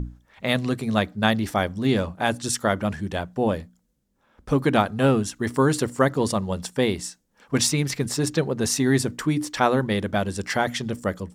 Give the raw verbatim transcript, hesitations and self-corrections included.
and looking like ninety-five Leo as described on Who Dat Boy. Polka dot nose refers to freckles on one's face, which seems consistent with a series of tweets Tyler made about his attraction to freckled